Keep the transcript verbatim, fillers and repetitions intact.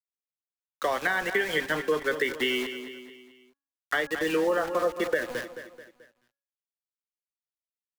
ก่อนหน้านี้พี่ต้องเห็นทำตัวปกติดีใครจะไปรู้ล่ะว่าเขาคิดแบบไหน